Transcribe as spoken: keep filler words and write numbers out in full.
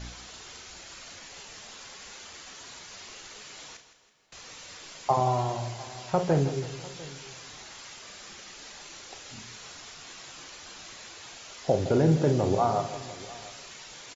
อ่าถ้าเป็นผมจะเล่นเป็นแบบว่า